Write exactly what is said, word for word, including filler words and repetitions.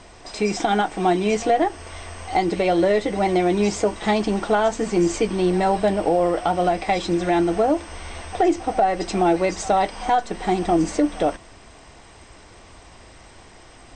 to sign up for my newsletter and to be alerted when there are new silk painting classes in Sydney, Melbourne or other locations around the world, please pop over to my website how to paint on silk dot com.